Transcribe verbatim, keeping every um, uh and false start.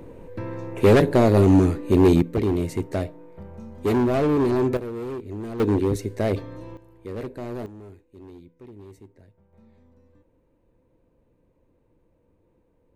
எதற்காக அம்மா என்னை இப்படி நேசித்தாய்? என் வாழ்வு நலம் பெறவே என்னாலும் யோசித்தாய். எதற்காக அம்மா என்னை இப்படி நேசித்தாய்?